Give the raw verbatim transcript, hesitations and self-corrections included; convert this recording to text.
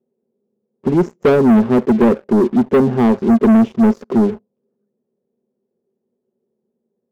Please tell me how to get to Etonhouse International School.